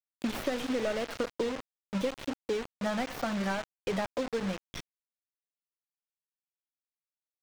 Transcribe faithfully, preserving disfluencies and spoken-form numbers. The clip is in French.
Il s'agit de la lettre O diacritée d'un accent grave et d'un O bonnet.